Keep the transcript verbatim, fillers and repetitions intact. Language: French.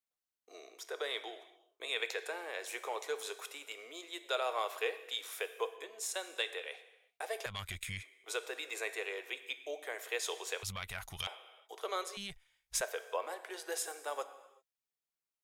Hmm, c'était bien beau. Mais avec le temps, ce vieux compte-là vous a coûté des milliers de dollars en frais, puis vous ne faites pas une scène d'intérêt. Avec la Banque Q, vous obtenez des intérêts élevés et aucun frais sur vos services bancaires courants. Autrement dit, ça fait pas mal plus de scènes dans votre...